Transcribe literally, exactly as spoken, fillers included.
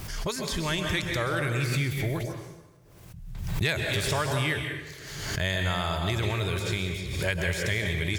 Wasn't Tulane picked third and E C U fourth? Yeah, to start the year. And uh, neither one of those teams had their standing, but E